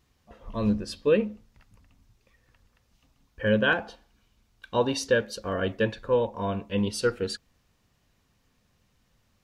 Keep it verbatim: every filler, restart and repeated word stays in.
on the display. Pair that. All these steps are identical on any surface.